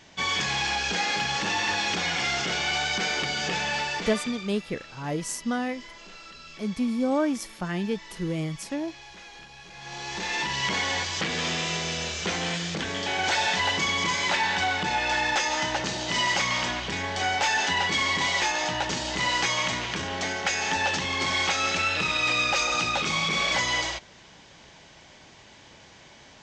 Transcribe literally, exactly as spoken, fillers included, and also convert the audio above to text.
Doesn't it make your eyes smart? And do you always find it to answer?